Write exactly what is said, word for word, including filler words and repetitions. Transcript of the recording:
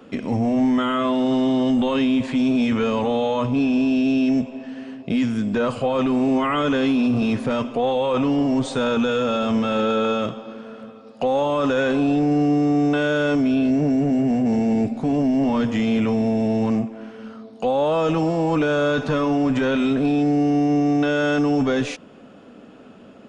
هم عن ضيف إبراهيم إذ دخلوا عليه فقالوا سلاما قال إنا منكم وجلون قالوا لا توجل إنا نبشر